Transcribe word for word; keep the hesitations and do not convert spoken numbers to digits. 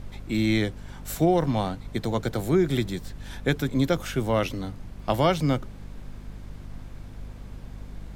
И форма, и то, как это выглядит, это не так уж и важно. А важно,